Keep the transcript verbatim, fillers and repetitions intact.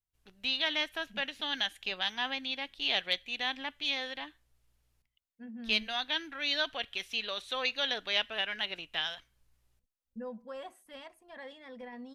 Dígale a estas personas que van a venir aquí a retirar la piedra que Ujú. no hagan ruido porque si los oigo les voy a pegar una gritada. No puede ser, señora Dina, el granizo.